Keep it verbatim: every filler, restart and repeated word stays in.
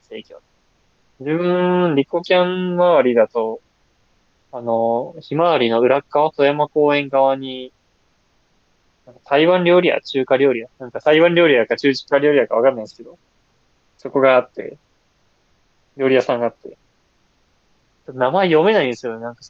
正教。自分、リコキャン周りだと、あの、ひまわりの裏側、富山公園側に、なんか台湾料理屋、中華料理屋、なんか台湾料理屋か中華料理屋かわかんないんですけど、そこがあって、料理屋さんがあって、名前読めないんですよ。なんか